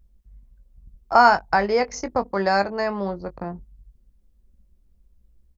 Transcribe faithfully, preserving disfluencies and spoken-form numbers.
а алекси популярная музыка